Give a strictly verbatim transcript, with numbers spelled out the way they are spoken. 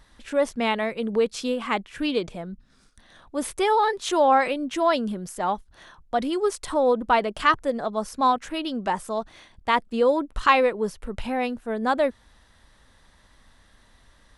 treacherous manner in which he had treated him, was still on shore enjoying himself, but he was told by the captain of a small trading vessel that the old pirate was preparing for another